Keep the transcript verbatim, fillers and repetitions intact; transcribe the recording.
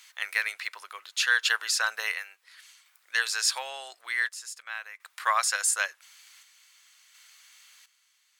and getting people to go to church every Sunday. And there's this whole weird systematic process that